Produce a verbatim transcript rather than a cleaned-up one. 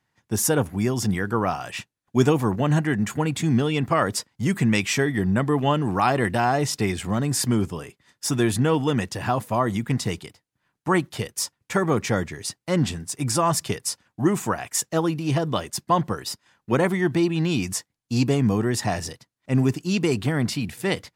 the set of wheels in your garage. With over one hundred twenty-two million parts, you can make sure your number one ride or die stays running smoothly, so there's no limit to how far you can take it. Brake kits, turbochargers, engines, exhaust kits, roof racks, L E D headlights, bumpers, whatever your baby needs, eBay Motors has it. And with eBay Guaranteed Fit,